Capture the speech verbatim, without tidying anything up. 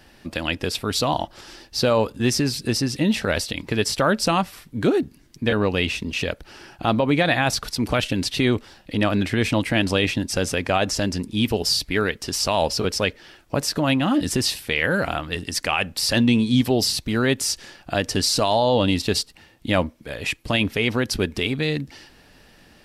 something like this for Saul. So this is this is interesting because it starts off good, their relationship. Uh, but we got to ask some questions too. You know, in the traditional translation, it says that God sends an evil spirit to Saul. So it's like, what's going on? Is this fair? Um, is God sending evil spirits uh, to Saul and he's just, you know, playing favorites with David?